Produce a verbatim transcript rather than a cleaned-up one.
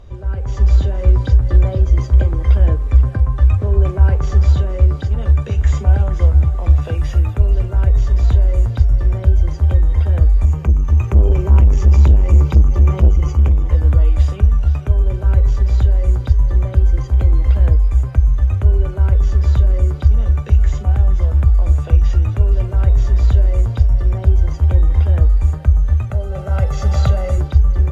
Lights and strobes, the lasers in the club. All the lights and strobes, you know, big smiles on, on faces. All the lights and strobes, the lasers in the club. All the lights and strobes, the lasers in the, in the rave scene. All the lights and strobes, the lasers in the club. All the lights and strobes, you know, big smiles on, on faces. All the lights and strobes, the lasers in the club. All the lights and strobes.